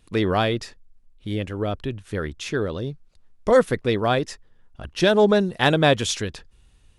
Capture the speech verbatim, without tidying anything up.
"Perfectly right," he interrupted very cheerily. "Perfectly right. A gentleman and a magistrate."